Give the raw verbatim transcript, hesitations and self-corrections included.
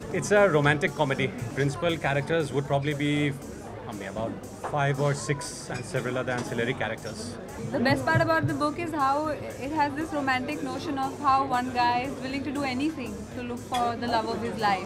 It's a romantic comedy. Principal characters would probably be I mean, about five or six and several other ancillary characters. The best part about the book is how it has this romantic notion of how one guy is willing to do anything to look for the love of his life.